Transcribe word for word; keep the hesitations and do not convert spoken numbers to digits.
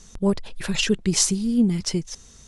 What if I should be seen at it?